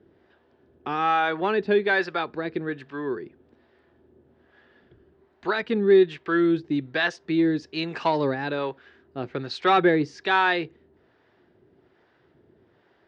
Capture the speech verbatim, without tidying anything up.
I want to tell you guys about Breckenridge Brewery. Breckenridge brews the best beers in Colorado, uh, from the Strawberry Sky